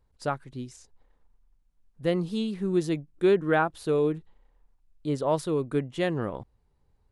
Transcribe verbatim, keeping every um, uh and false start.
Socrates. Then he who is a good rhapsode is also a good general.